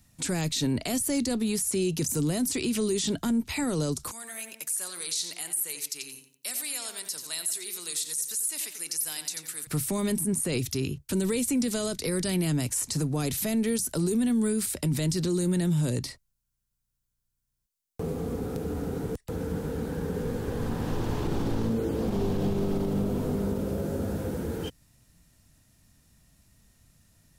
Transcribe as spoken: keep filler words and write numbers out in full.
Traction, S A W C gives the Lancer Evolution unparalleled cornering, acceleration, and safety. Every element of Lancer Evolution is specifically designed to improve performance and safety, from the racing-developed aerodynamics to the wide fenders, aluminum roof, and vented aluminum hood.